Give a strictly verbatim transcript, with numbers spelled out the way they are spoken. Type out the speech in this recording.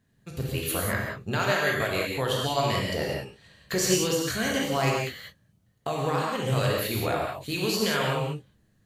sympathy for him. Not everybody, of course, lawmen didn't. Because he was kind of like a Robin Hood, if you will. He was known